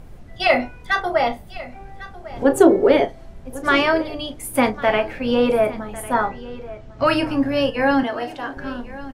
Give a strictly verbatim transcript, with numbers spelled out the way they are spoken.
Here, tap a whiff. Here, tap a whiff. What's a whiff? It's What's my own whiff? unique scent that I created myself. Or you can create your own at whiff dot com.